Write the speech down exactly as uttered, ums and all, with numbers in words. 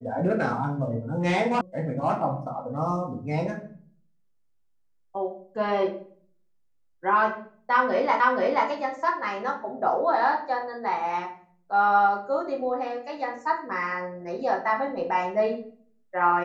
Giải đứa nào ăn mì mà nó ngán quá, để mày nói không sợ tụi nó bị ngán á. Ok. Rồi, tao nghĩ là tao nghĩ là cái danh sách này nó cũng đủ rồi á, cho nên là uh, cứ đi mua theo cái danh sách mà nãy giờ tao với mày bàn đi. Rồi